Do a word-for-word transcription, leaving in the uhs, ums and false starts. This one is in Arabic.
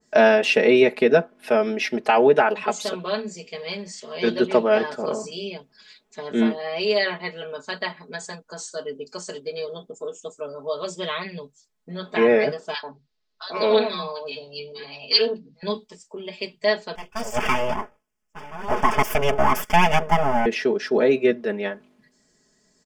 آه شقية كده، فمش متعودة على الحبسة. والشمبانزي كمان الصغير ده ضد بيبقى طبيعتها اه. فظيع. ف- امم. فهي راحت لما فتح مثلا كسر بيكسر الدنيا وينط فوق السفرة، هو غصب عنه ينط على ياه. حاجة. ف اه طبعا هو يعني قرد نط في كل حتة. ف قصة حقيقة. بس بيبقوا أذكياء جدا و شو شوقي جدا يعني.